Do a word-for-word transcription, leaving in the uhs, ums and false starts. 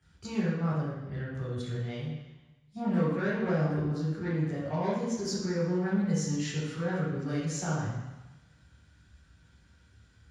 "Dear mother," interposed Renee, "you know very well it was agreed that all these disagreeable reminiscences should forever be laid aside."